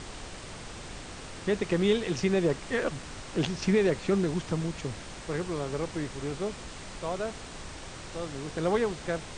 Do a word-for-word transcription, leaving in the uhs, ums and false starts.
Fíjate que a mí el, el cine de ac- el cine de acción me gusta mucho. Por ejemplo, las de Rápido y Furioso, todas, todas me gustan. La voy a buscar.